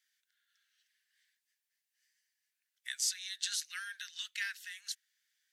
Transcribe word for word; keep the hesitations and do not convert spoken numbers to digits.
And so you just learn to look at things